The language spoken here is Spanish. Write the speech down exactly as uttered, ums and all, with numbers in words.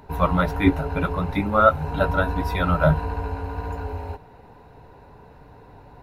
de forma escrita, pero continúa la transmisión oral.